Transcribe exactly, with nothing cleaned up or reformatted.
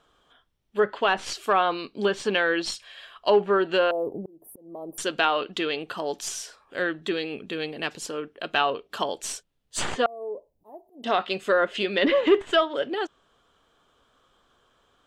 requests from listeners over the weeks and months about doing cults, or doing doing an episode about cults. So I've been talking for a few minutes, so now